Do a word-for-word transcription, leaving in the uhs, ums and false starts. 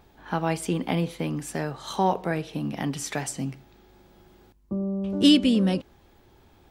have I seen anything so heartbreaking and distressing. E B make